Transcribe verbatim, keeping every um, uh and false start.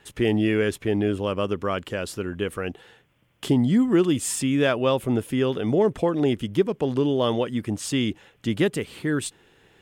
S P N U, S P N News will have other broadcasts that are different. Can you really see that well from the field? And more importantly, if you give up a little on what you can see, do you get to hear